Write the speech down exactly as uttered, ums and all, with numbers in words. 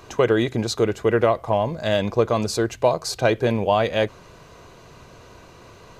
Twitter, you can just go to twitter dot com and click on the search box, type in Y X.